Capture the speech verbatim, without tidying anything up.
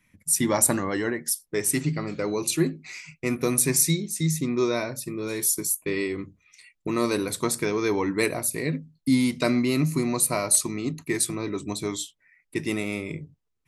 si vas a Nueva York, específicamente a Wall Street. Entonces sí, sí, sin duda, sin duda es este una de las cosas que debo de volver a hacer. Y también fuimos a Summit, que es uno de los museos que tiene